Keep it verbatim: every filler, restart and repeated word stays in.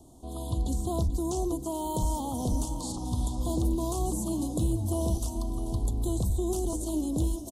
Quizás tú me das amor sin límite, dulzura sin límite.